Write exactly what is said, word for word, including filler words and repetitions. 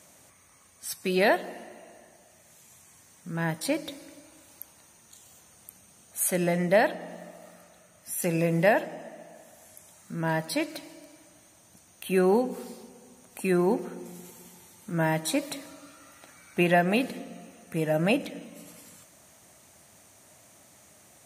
Spear, match it. Cylinder, cylinder, match it. Cube, cube, match it. Pyramid, pyramid.